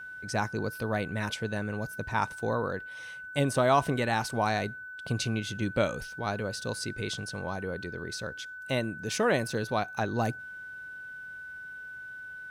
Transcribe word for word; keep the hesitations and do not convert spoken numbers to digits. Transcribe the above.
exactly what's the right match for them and what's the path forward. And so I often get asked why I continue to do both. Why do I still see patients and why do I do the research? And the short answer is why I like